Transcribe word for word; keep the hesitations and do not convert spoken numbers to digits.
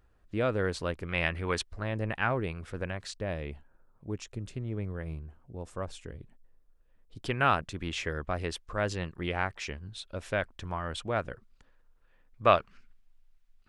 The other is like a man who has planned an outing for the next day, which continuing rain will frustrate. He cannot, to be sure, by his present reactions, affect tomorrow's weather. But